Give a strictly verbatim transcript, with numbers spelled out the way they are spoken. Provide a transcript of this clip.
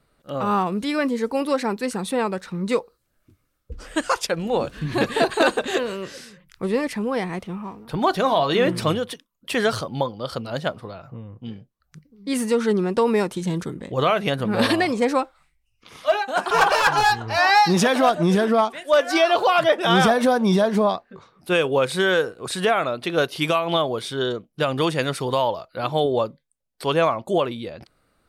嗯、啊，我们第一个问题是工作上最想炫耀的成就。沉默。嗯，我觉得沉默也还挺好的。沉默挺好的，因为成就这确实很猛的，很难想出来。嗯嗯，意思就是你们都没有提前准备。我当然提前准备了。嗯、那你先说。你先说，你先说。我接着话干啥？你先说，你先说。对，我是是这样的，这个提纲呢，我是两周前就收到了，然后我昨天晚上过了一眼，